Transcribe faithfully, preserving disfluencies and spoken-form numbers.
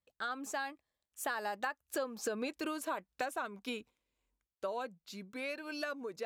आमसाण सालादाक चमचमीत रूच हाडटा सामकी. तो जिबेर उरला म्हज्या.